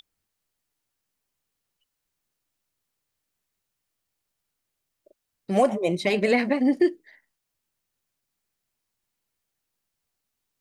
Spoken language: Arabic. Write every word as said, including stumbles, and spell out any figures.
مدمن شاي بلبن.